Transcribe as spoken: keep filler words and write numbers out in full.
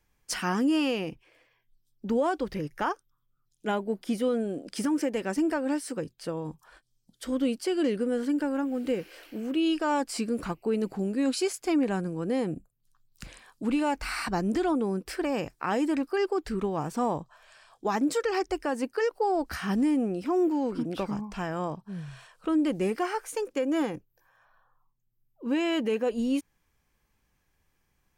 장에 놓아도 될까? 라고 기존 기성세대가 생각을 할 수가 있죠. 저도 이 책을 읽으면서 생각을 한 건데 우리가 지금 갖고 있는 공교육 시스템이라는 거는 우리가 다 만들어 놓은 틀에 아이들을 끌고 들어와서 완주를 할 때까지 끌고 가는 형국인 그렇죠. 것 같아요. 음. 그런데 내가 학생 때는 왜 내가 이